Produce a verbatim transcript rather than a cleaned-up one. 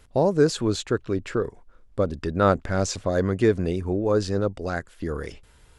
All this was strictly true, but it did not pacify McGivney, who was in a black fury.